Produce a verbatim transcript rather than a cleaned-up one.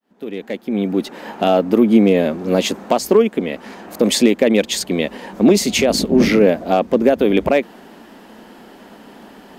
Какими-нибудь а, другими, значит, постройками, в том числе и коммерческими, мы сейчас уже а, подготовили проект.